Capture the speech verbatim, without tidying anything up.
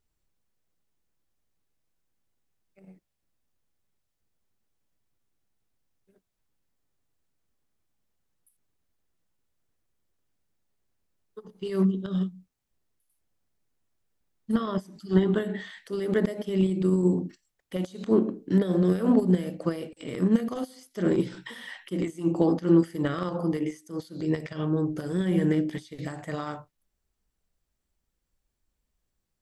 O filme. Aham. Nossa, tu lembra, tu lembra daquele do. Que é tipo. Não, não é um boneco, é, é um negócio estranho que eles encontram no final, quando eles estão subindo aquela montanha, né, pra chegar até lá.